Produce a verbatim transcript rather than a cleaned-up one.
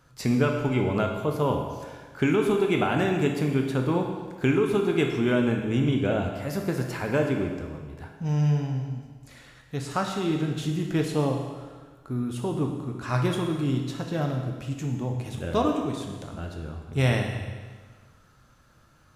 증가폭이 워낙 커서 근로소득이 많은 계층조차도 근로소득에 부여하는 의미가 계속해서 작아지고 있다고 합니다. 음, 사실은 지디피에서 그 소득, 그 가계소득이 차지하는 그 비중도 계속 네. 떨어지고 있습니다. 맞아요. 예.